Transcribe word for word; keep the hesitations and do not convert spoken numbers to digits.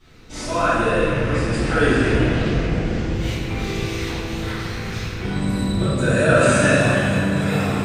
Oh yeah, this is crazy. What the hell?